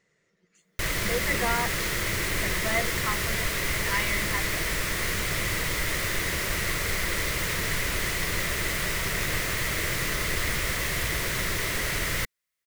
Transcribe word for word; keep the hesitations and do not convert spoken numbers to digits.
They forgot that lead, copper, and iron had them.